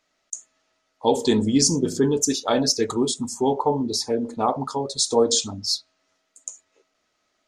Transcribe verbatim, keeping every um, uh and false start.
Auf den Wiesen befindet sich eines der größten Vorkommen des Helm-Knabenkrautes Deutschlands.